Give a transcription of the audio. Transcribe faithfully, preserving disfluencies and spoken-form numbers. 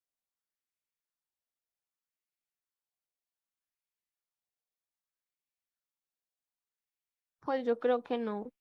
Pues yo creo que no.